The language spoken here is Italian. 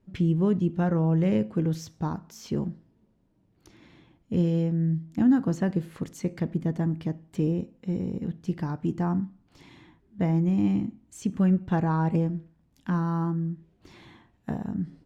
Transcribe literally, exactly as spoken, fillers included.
riempivo di parole quello spazio. E, è una cosa che forse è capitata anche a te eh, o ti capita. Bene, si può imparare a, a